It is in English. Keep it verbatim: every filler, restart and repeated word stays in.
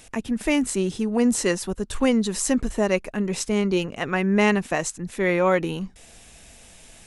I can fancy he winces with a twinge of sympathetic understanding at my manifest inferiority.